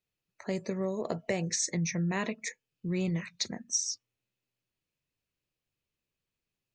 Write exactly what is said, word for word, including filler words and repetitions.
played the role of Banks in dramatic reenactments.